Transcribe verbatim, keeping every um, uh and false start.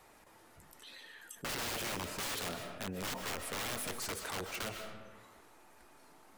Research on theatre and the opera for affects of culture.